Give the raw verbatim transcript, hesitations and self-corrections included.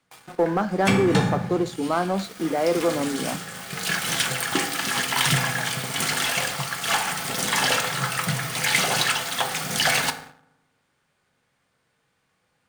más grande de los factores humanos y la ergonomía.